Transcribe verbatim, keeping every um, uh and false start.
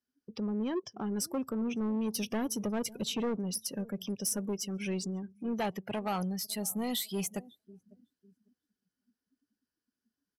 какой-то момент, а насколько нужно уметь ждать и давать очередность э, каким-то событиям в жизни. Ну да, ты права. У нас сейчас, знаешь, есть так